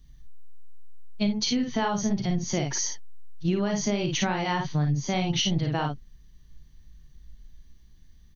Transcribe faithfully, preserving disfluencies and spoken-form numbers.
In two thousand six, U S A Triathlon sanctioned about